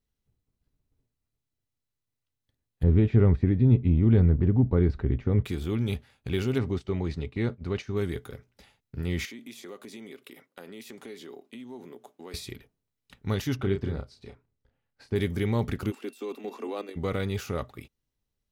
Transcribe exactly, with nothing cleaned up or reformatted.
Вечером в середине июля на берегу парижской речонки Зульни лежали в густом лозняке два человека. Нищий из села Казимирки, Анисим Козел, и его внук Василий. Мальчишка лет тринадцати. Старик дремал, прикрыв лицо от мух рваной бараньей шапкой.